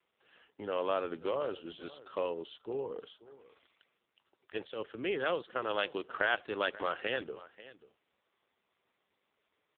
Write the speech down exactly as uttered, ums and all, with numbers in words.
you know, a lot of the guards was just cold scorers. And so for me, that was kind of like what crafted like my handle.